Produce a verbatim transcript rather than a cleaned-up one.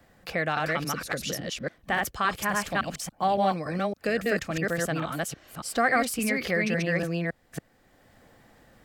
care dot com subscription. That's podcast twenty, all one word. Good for twenty percent off. Start your senior care journey with Leaner.